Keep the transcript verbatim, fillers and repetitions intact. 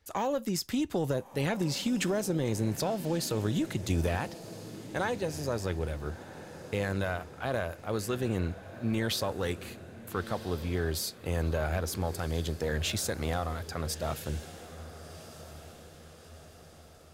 all of these people that they have these huge resumes and it's all voiceover. You could do that. And I just, I was like, whatever. And uh, I had a, I was living in near Salt Lake for a couple of years, and uh, I had a small-time agent there, and she sent me out on a ton of stuff. And